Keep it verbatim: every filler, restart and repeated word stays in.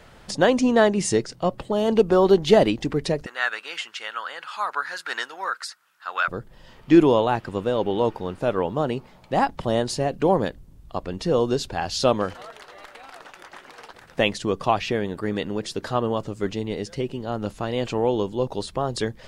Since nineteen ninety-six, a plan to build a jetty to protect the navigation channel and harbor has been in the works. However, due to a lack of available local and federal money, that plan sat dormant up until this past summer. Thanks to a cost-sharing agreement in which the Commonwealth of Virginia is taking on the financial role of local sponsor,